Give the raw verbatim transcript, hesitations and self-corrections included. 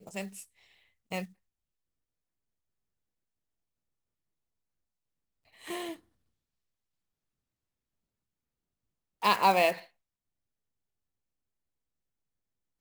inocentes. En- a, a ver,